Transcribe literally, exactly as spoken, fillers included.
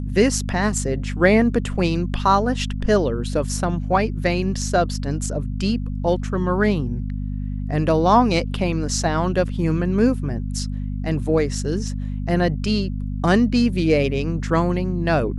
This passage ran between polished pillars of some white-veined substance of deep ultramarine, and along it came the sound of human movements and voices and a deep, undeviating, droning note.